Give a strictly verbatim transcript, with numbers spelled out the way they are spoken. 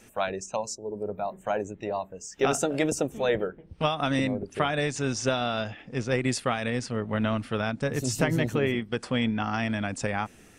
Fridays. Tell us a little bit about Fridays at the Office. Give us some, give us some flavor. Well, I mean, Fridays is uh, is eighties Fridays. We're we're known for that. It's technically between nine and I'd say after